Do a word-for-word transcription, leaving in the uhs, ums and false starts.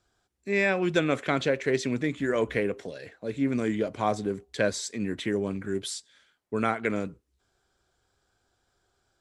Yeah, we've done enough contact tracing. We think you're okay to play. Like, even though you got positive tests in your tier one groups, we're not going to